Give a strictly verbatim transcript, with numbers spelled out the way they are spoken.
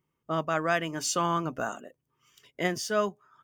uh, by writing a song about it. And so